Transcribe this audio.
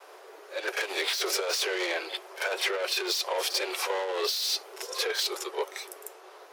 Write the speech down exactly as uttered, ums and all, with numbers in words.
An appendix of the Syrian Patriarchs often follows the text of the book.